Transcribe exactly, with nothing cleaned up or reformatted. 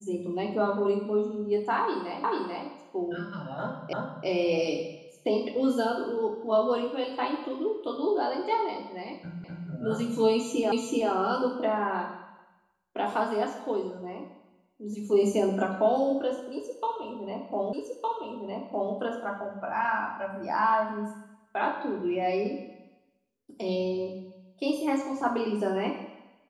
exemplo, né, que o algoritmo hoje em dia tá aí, né, tá aí, né, tipo, Aham. eh, sempre usando o o algoritmo ele tá em tudo todo lugar da internet, né, nos Aham. influenciando pra pra fazer as coisas, né, nos influenciando pra compras, principalmente, né, com principalmente, né, compras pra comprar, pra viagens, pra tudo. E aí, eh, quem se responsabiliza, né,